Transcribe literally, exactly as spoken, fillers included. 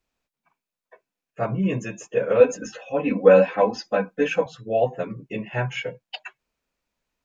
Familiensitz der Earls ist Holywell House bei Bishop's Waltham in Hampshire.